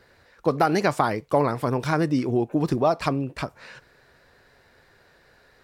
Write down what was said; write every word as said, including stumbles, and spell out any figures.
กดดันให้กับฝ่ายกองหลังฝั่งตรงข้ามได้ดีโอ้โหกูถือว่าทำ